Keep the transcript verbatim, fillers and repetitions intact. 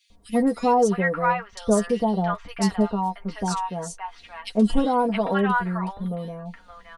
When her cry was over, Dulcie got up and took off her best dress and put on her old blue kimono.